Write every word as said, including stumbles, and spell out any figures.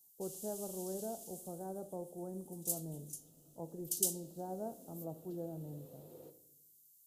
Pot ser barroera ofegada pel coent complement o cristianitzada amb la fulla de menta.